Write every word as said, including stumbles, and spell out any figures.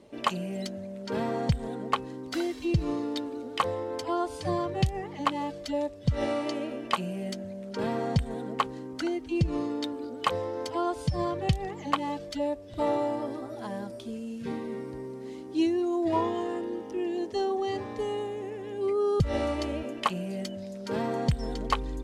In love with you all summer and after play. In love with you all summer and after fall. I'll keep you warm through the winter.